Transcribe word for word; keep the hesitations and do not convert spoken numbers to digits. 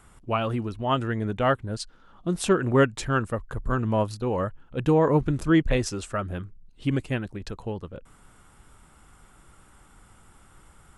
While he was wandering in the darkness, uncertain where to turn for Kapernaumov's door, a door opened three paces from him. He mechanically took hold of it.